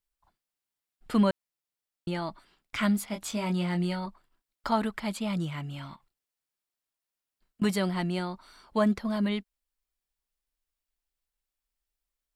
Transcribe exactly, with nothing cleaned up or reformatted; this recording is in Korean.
부모여 감사치 아니하며 거룩하지 아니하며 무정하며 원통함을